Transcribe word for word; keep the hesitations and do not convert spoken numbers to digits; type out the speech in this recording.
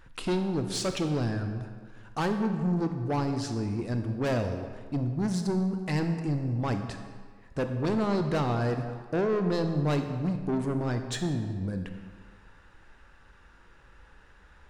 King of such a land, I would rule it wisely and well, in wisdom and in might, that when I died, all men might weep over my tomb and